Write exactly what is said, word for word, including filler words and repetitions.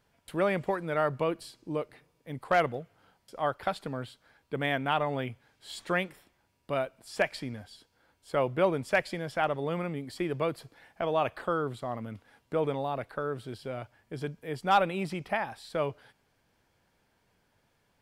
It's really important that our boats look incredible. Our customers demand not only strength, but sexiness. So building sexiness out of aluminum, you can see the boats have a lot of curves on them, and building a lot of curves is, uh, is, a, is not an easy task. So